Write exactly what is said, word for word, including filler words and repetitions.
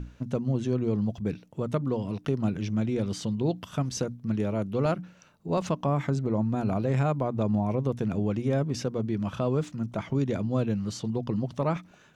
تموز يوليو المقبل، وتبلغ القيمة الإجمالية للصندوق خمسة مليارات دولار. وافق حزب العمال عليها بعد معارضة أولية بسبب مخاوف من تحويل أموال للصندوق المقترح